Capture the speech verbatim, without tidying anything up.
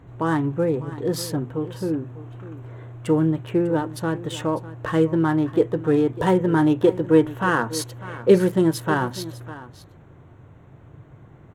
Buying bread is simple too. Join the queue outside the shop, pay the money, get the bread, pay the money, get the bread, fast. Everything is fast.